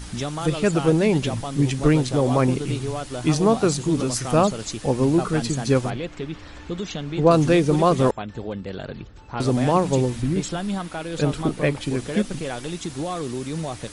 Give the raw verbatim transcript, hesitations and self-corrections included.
The head of an angel, which brings no money in, is not as good as that of a lucrative devil. One day the mother was a marvel of beauty, and who actually